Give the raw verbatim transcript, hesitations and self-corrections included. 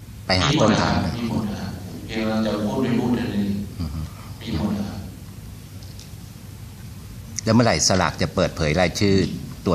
ไปหาต้นทางมีหมดนะเพียงเราจะพูดไม่พูดอะไรมีหมดนะแล้วเมื่อไหร่สลากจะเปิดเผยรายชื่อ